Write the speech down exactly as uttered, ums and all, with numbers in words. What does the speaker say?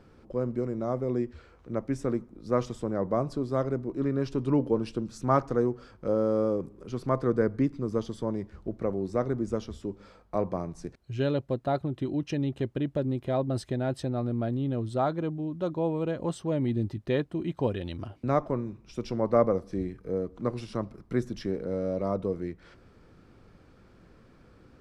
kojem bi oni naveli, napisali zašto su oni Albanci u Zagrebu ili nešto drugo, oni što smatraju, što smatraju da je bitno zašto su oni upravo u Zagrebu i zašto su Albanci. Žele potaknuti učenike, pripadnike albanske nacionalne manjine u Zagrebu da govore o svojem identitetu i korijenima. Nakon što ćemo odabrati, nakon što će nam pristići radovi